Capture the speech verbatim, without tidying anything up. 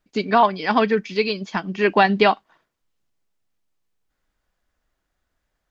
警告你，然后就直接给你强制关掉。